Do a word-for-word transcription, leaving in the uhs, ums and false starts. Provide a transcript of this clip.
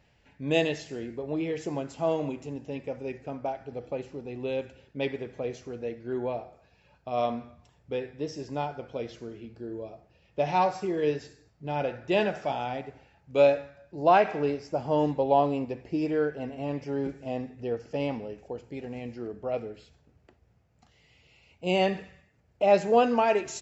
ministry. But when we hear someone's home, we tend to think of they've come back to the place where they lived, maybe the place where they grew up. Um, but this is not the place where he grew up. The house here is not identified, but likely it's the home belonging to Peter and Andrew and their family. Of course, Peter and Andrew are brothers. And as one might expect,